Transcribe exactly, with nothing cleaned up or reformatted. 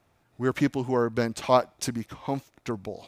We are people who are been taught to be comfortable